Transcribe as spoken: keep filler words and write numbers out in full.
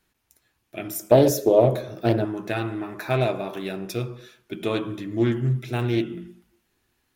Beim Spacewalk, einer modernen Mancala-Variante, bedeuten die Mulden Planeten.